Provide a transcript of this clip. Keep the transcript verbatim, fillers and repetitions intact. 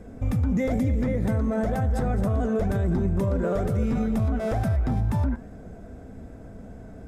देही पे हमारा चढ़ल नहीं बरदी।